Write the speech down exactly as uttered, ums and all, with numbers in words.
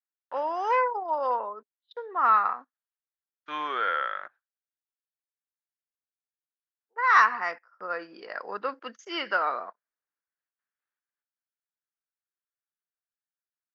哦，是吗？对。那还可以，我都不记得了。